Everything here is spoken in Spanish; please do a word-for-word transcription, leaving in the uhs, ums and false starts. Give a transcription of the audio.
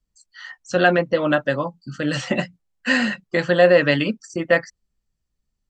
Solamente una pegó, que fue la de, que fue la de Belip. Sí, te,